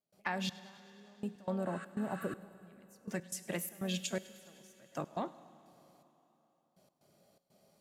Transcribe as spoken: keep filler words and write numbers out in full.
až tón ropu, ako v Nemecku, takže si predstavme, že čo je celosvetovo.